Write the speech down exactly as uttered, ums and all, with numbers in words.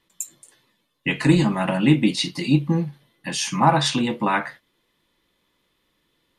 Hja krige mar in lytbytsje te iten, in smoarch slieplak.